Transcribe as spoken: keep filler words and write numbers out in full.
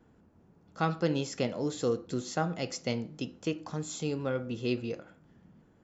Companies can also to some extent dictate consumer behavior